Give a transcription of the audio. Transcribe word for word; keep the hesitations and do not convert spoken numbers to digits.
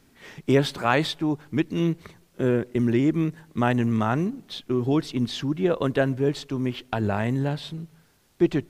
Erst reißt du mitten äh, im Leben meinen Mann, du holst ihn zu dir und dann willst du mich allein lassen? Bitte